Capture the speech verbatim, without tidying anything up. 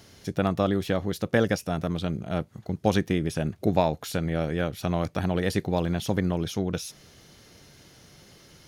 sitten antaa Liu Xiaohuista pelkästään tämmöisen äh, kuin positiivisen kuvauksen ja, ja sanoo, että hän oli esikuvallinen sovinnollisuudessa.